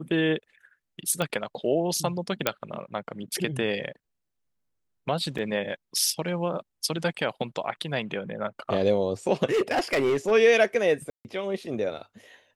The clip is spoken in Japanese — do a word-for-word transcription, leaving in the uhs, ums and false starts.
で、いつだっけな、高うん。さんの時だかな、なんか見つけうん。て、マジでね、それは、それだけは本当飽きないんだよね、なんいや、か。でも、そう、確かにそういう楽なやつ一番美味しいんだよな。